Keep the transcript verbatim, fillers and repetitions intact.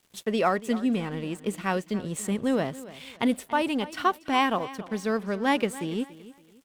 for the Arts and Humanities is housed in East Saint Louis, and it's fighting a tough battle to preserve her legacy